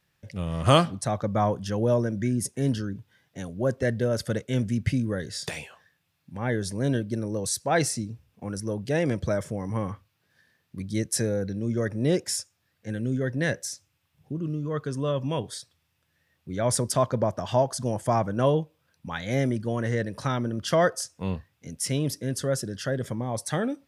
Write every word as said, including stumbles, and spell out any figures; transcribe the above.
Uh-huh. We talk about Joel Embiid's injury and what that does for the M V P race. Damn. Myers Leonard getting a little spicy on his little gaming platform, huh? We get to the New York Knicks and the New York Nets. Who do New Yorkers love most? We also talk about the Hawks going five and oh, Miami going ahead and climbing them charts, mm. and teams interested in trading for Miles Turner.